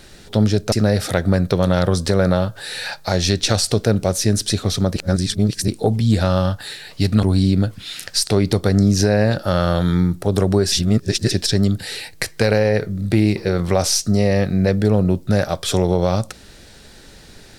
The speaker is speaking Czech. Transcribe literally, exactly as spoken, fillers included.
v tom, že ta medicína je fragmentovaná, rozdělená a že často ten pacient s psychosomatickým obíhá jedno druhým, stojí to peníze a podrobuje s živým šetřením, které by vlastně nebylo nutné absolvovat.